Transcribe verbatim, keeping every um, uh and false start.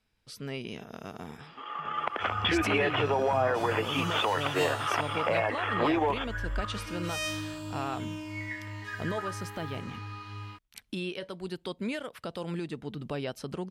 свободное плавание примет качественно новое состояние. И это будет тот мир, в котором люди будут бояться друг